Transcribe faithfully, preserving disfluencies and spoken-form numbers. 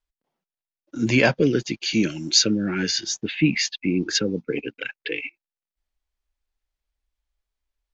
The Apolytikion summarizes the feast being celebrated that day.